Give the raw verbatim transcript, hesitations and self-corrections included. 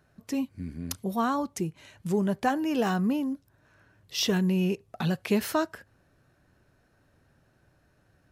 אותי. Mm-hmm. הוא ראה אותי. והוא נתן לי להאמין שאני על הכיפק,